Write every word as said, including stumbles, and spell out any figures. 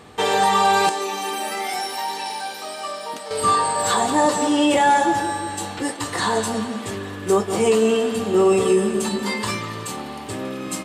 하나비란 윽한 노탱노유